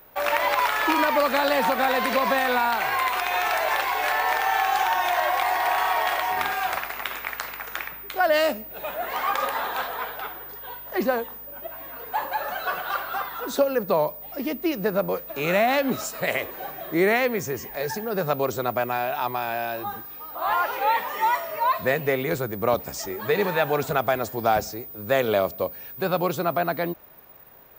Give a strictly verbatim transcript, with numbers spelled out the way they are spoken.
Τι να προκαλέσω καλέ την κοπέλα. Καλέ. Έχετε... Μισό λεπτό. Γιατί δεν θα μπορεί... Ηρέμησε. Ηρέμησες. Σήμερα δεν θα μπορούσε να πάει να... Άμα... Δεν τελείωσα την πρόταση. Δεν είπα ότι δεν θα μπορούσε να πάει να σπουδάσει. Δεν λέω αυτό. Δεν θα μπορούσε να πάει να κάνει...